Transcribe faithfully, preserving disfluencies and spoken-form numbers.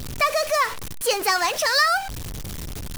大哥哥，建造完成喽！